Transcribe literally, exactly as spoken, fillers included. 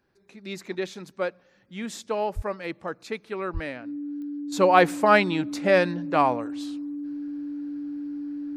these conditions, but you stole from a particular man, so I fine you ten dollars.